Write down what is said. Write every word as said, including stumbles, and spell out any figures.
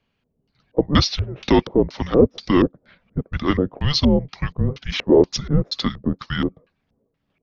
Am östlichen Stadtrand von Herzberg wird mit einer größeren Brücke die Schwarze Elster überquert.